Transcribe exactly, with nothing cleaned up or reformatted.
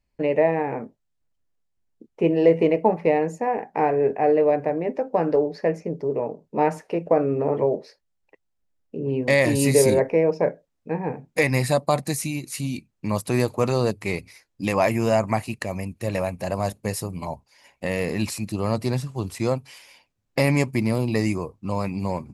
manera, tiene, le tiene confianza al, al levantamiento cuando usa el cinturón, más que cuando no lo usa. Y, Eh, y sí, de verdad sí. que, o sea, ajá, En esa parte sí, sí, no estoy de acuerdo de que le va a ayudar mágicamente a levantar más peso, no. Eh, el cinturón no tiene su función. En mi opinión, le digo, no, no,